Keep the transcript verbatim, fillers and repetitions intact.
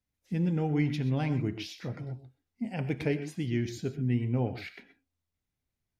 In the Norwegian language struggle, it advocates the use of nynorsk.